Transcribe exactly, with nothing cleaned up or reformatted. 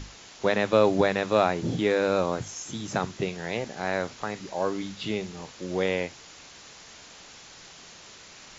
whenever whenever I hear or see something, right, I find the origin of where